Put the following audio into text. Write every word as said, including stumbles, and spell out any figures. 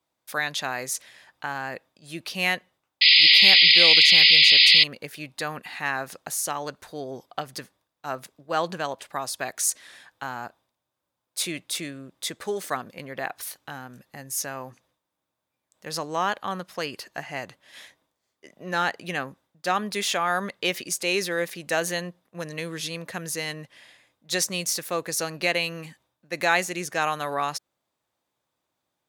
franchise, uh, you can't you can't build a championship team if you don't have a solid pool of de- of well-developed prospects uh, to to to pull from in your depth. Um, and so there's a lot on the plate ahead. Not, you know, Dom Ducharme, if he stays or if he doesn't, when the new regime comes in, just needs to focus on getting the guys that he's got on the roster